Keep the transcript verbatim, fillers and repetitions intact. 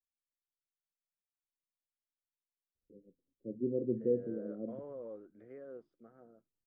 كانت دي برضو بداية اه الألعاب. آه، اللي هي اسمها